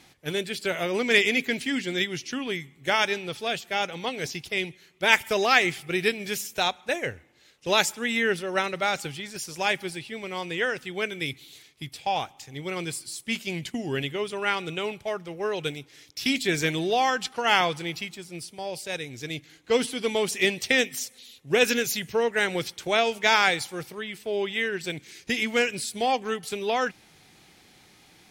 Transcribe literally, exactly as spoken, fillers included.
And then just to eliminate any confusion that he was truly God in the flesh, God among us, he came back to life, but he didn't just stop there. The last three years or roundabouts of Jesus' life as a human on the earth, he went and he, he taught, and he went on this speaking tour, and he goes around the known part of the world, and he teaches in large crowds, and he teaches in small settings, and he goes through the most intense residency program with twelve guys for three full years, and he, he went in small groups and large